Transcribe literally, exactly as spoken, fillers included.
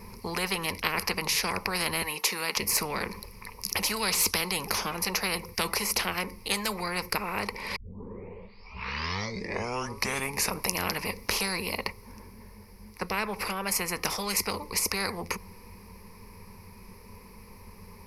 living and active and sharper than any two-edged sword. If you are spending concentrated, focused time in the Word of God, you're getting something out of it, period. The Bible promises that the Holy Spirit will